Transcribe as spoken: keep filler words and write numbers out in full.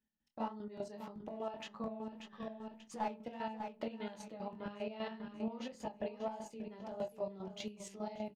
pánom Jozefom Poláčkom zajtra trinásteho mája môže sa prihlásiť na telefónnom čísle